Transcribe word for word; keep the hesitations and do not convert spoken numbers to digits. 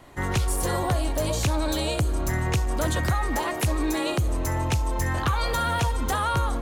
Still wait patiently, don't you come back to me. I'm not a dog,